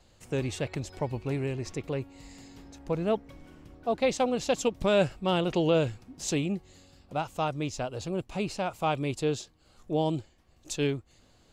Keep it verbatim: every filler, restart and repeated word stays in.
thirty seconds probably, realistically, to put it up. Okay, so I'm going to set up uh, my little uh, scene about five metres out there. So I'm going to pace out five metres. One, two,